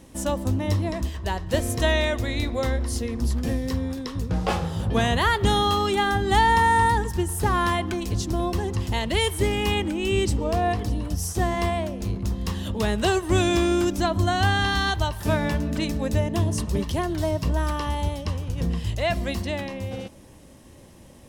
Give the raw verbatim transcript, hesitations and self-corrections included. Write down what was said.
So familiar that this very word seems new. When I know your love's beside me each moment, and it's in each word you say. When the roots of love are firm deep within us, we can live life every day.